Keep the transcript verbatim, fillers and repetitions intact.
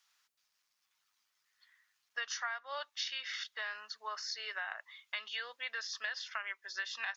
The tribal chieftains will see that, and you will be dismissed from your position as